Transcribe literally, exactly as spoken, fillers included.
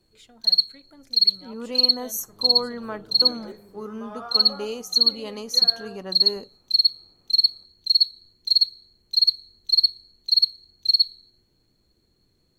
Uranus கோள் மட்டும் உருண்டு கொண்டே சூரியனை சுற்றுகிறது.